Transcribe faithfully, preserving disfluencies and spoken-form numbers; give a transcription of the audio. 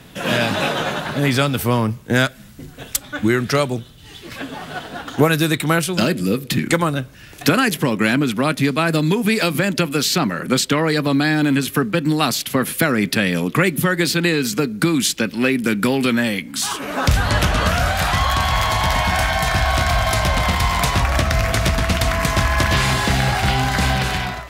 Uh, he's on the phone. Yeah. We're in trouble. Want to do the commercial? I'd love to. Come on then. Tonight's program is brought to you by the movie event of the summer, the story of a man and his forbidden lust for fairy tale. Craig Ferguson is the goose that laid the golden eggs.